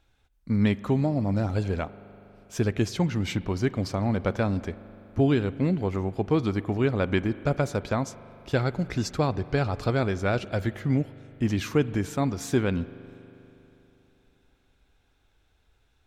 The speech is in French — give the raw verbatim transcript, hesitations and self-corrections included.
Mais comment on en est arrivé là ? C'est la question que je me suis posée concernant les paternités. Pour y répondre, je vous propose de découvrir la B D Papa Sapiens, qui raconte l'histoire des pères à travers les âges avec humour et les chouettes dessins de Sévanie.